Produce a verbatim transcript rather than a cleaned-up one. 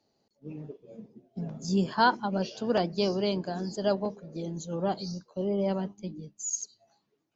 giha abaturage uburenganzira bwo kugenzura imikorere y'abategetsi